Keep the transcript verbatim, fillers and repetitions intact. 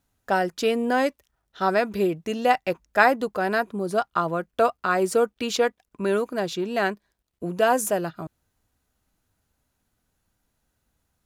काल चेन्नयंत हांवें भेट दिल्ल्या एक्काय दुकानांत म्हजो आवडटो आयझोड टी शर्ट मेळूंक नाशिल्ल्यान उदास जालां हांव.